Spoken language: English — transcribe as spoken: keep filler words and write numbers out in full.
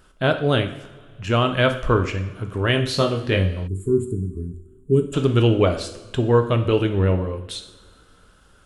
At length, John F. Pershing, a grandson of Daniel, the first immigrant, went to the Middle West to work on building railroads.